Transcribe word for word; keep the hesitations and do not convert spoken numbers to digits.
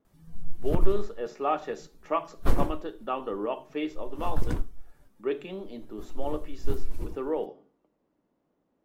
Boulders as large as trucks plummeted down the rock face of the mountain, breaking into smaller pieces with a roar.